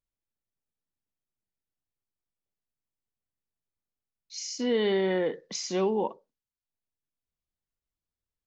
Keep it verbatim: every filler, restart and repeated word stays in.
是食物。